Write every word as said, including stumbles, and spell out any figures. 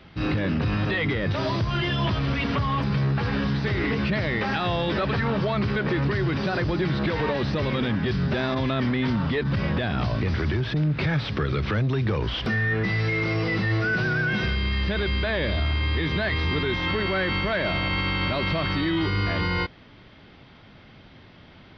Can dig it. K L W one fifty-three with Johnny Williams, Gilbert O'Sullivan, and get down, I mean get down. Introducing Casper the Friendly Ghost. Teddy Bear is next with his Freeway Prayer. And I'll talk to you at